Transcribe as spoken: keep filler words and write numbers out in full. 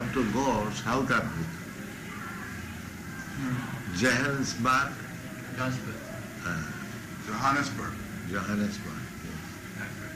to go South Africa, hmm. Johannesburg. Johannesburg. Uh, Johannesburg. Johannesburg.